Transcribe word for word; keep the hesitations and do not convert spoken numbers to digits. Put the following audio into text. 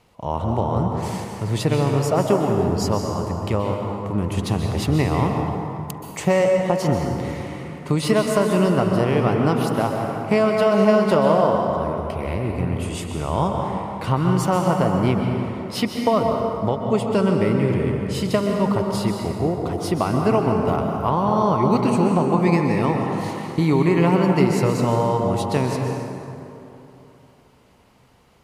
어, 한번 도시락을 한번 싸줘보면서 느껴보면 좋지 않을까 싶네요. 최화진님, 도시락 싸주는 남자를 만납시다. 헤어져 헤어져. 이렇게 의견을 주시고요. 감사하다님, 십 번 먹고 싶다는 메뉴를 시장도 같이 보고 같이 만들어 본다. 아, 이것도 좋은 방법이겠네요. 이 요리를 하는 데 있어서 뭐 시장에서